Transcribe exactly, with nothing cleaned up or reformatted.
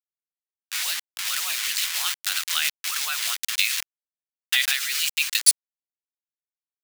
what what do I really want out of life? What do I want to do? I, I really think that